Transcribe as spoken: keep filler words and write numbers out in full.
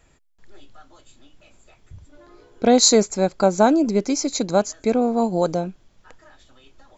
происшествия в казани две тысячи двадцать первого года